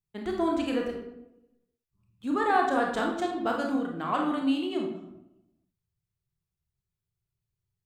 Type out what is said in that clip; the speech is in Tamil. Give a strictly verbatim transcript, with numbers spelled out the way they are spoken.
என்று தோன்றுகிறது. யுவராஜா ஜங்ஜங் பகதூர் நாள் ஒரு மேனியும்